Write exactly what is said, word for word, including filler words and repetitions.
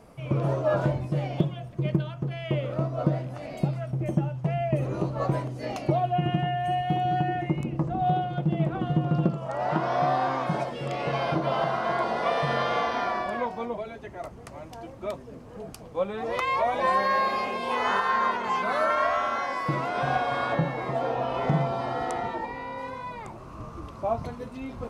संगत जी